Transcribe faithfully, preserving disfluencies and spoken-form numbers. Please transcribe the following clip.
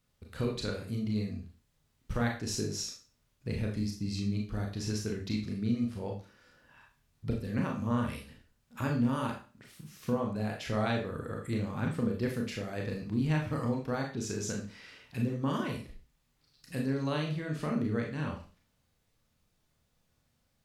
Lakota Indian practices. They have these, these unique practices that are deeply meaningful, but they're not mine. I'm not f- from that tribe, or, or, you know, I'm from a different tribe, and we have our own practices, and, and they're mine. And they're lying here in front of me right now.